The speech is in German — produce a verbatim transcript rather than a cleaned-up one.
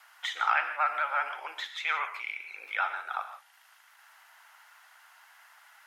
zwischen Einwanderern und Cherokee-Indianern ab.